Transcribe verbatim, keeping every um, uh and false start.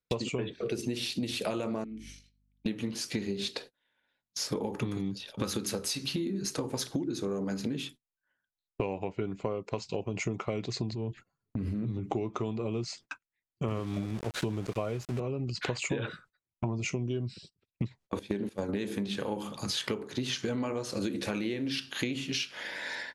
Das schon. Ich glaube, das ist nicht, nicht allermanns Lieblingsgericht. So Oktopus. Mhm. Aber so Tzatziki ist doch was Cooles, oder meinst du nicht? Doch, auf jeden Fall. Passt auch, wenn es schön kalt ist und so. Mhm. Mit Gurke und alles. Ähm, auch so mit Reis und allem, das passt schon. Ja. Kann man sich schon geben. Auf jeden Fall, nee, finde ich auch. Also ich glaube, Griechisch wäre mal was, also Italienisch, Griechisch